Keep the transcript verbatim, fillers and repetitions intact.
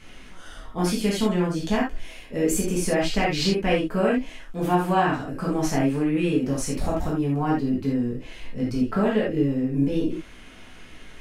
En situation de handicap, euh, c'était ce hashtag J'ai pas école. On va voir comment ça a évolué dans ces trois premiers mois de, de, d'école, euh, mais